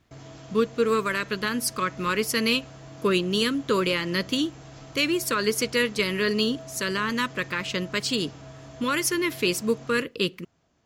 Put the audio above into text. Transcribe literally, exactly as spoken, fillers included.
ભૂતપૂર્વ વડાપ્રધાન સ્કોટ મોરિસને કોઈ નિયમ તોડ્યા નથી તેવી સોલિસિટર જનરલની સલાહના પ્રકાશન પછી મોરિસને ફેસબુક પર એક